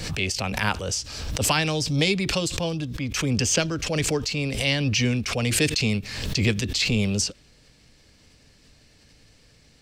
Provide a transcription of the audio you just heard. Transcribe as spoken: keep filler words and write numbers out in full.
based on Atlas. The finals may be postponed between December twenty fourteen and June twenty fifteen to give the teams